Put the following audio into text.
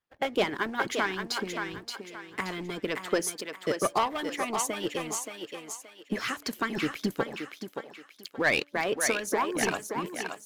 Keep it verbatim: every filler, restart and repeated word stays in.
Again, I'm not Again, trying I'm to, not trying to add a negative add twist. A negative twist. All I'm trying, all to, say trying is, to say is you have to find, you your, have people. To find your people. Right. Right? right. So as long as yeah. you